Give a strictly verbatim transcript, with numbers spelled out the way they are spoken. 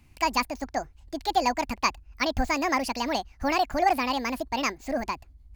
जितका जास्त चुकतो तितके ते लवकर थकतात आणि ठोसा न मारू शकल्यामुळे होणारे खोलवर जाणारे मानसिक परिणाम सुरू होतात.